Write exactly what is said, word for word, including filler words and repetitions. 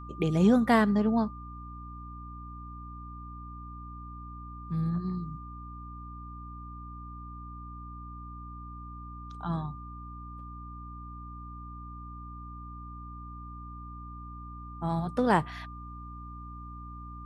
để lấy hương cam thôi đúng không? Ừm. Ờ. Ờ, tức là